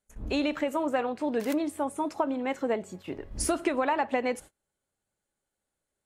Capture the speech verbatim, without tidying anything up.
Et il est présent aux alentours de deux mille cinq cents à trois mille mètres d'altitude. Sauf que voilà, la planète